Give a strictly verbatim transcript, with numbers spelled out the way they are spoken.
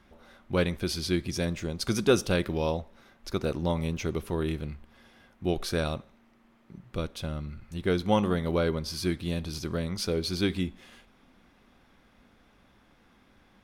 waiting for Suzuki's entrance, because it does take a while. It's got that long intro before he even walks out. But um, he goes wandering away when Suzuki enters the ring, so Suzuki